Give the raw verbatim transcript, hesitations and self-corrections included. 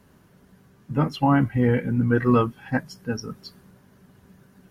That's why I'm here in the middle of het desert.